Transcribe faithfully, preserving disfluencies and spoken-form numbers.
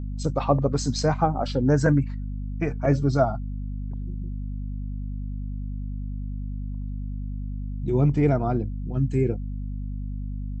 ست حضر بس مساحه عشان لازم ي- عايز بزعق. دي واحد تيرا يا معلم، واحد تيرا.